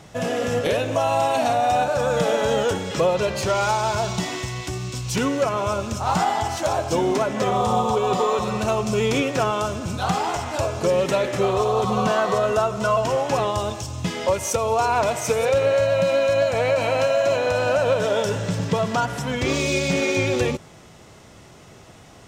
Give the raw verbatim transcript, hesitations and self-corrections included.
In my head, but I tried to run. I tried to Though I knew it wouldn't help me none. Cause I could never love no one. Or so I said. But my feet